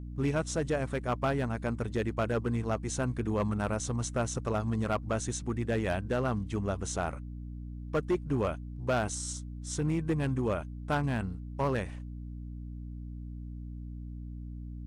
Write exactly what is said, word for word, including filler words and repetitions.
Lihat saja efek apa yang akan terjadi pada benih lapisan kedua menara semesta setelah menyerap basis budidaya dalam jumlah besar. Petik dua. Bas. Seni dengan dua tangan, oleh